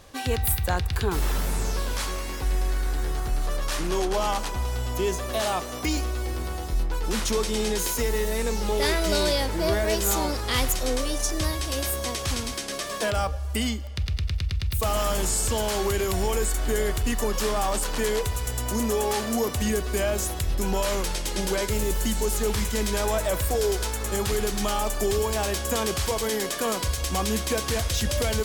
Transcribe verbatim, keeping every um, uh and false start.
hits dot com. You know why? This L I P. We jogging in the city, ain't a more. Download your favorite song at original hits dot com. L I P. Follow a song with the Holy Spirit. He control our spirit. We know who will be the best tomorrow. We wagging and people say we can never afford. And with the mouth go, y'a le temps de pop and come. Mamie Pepe, she prend le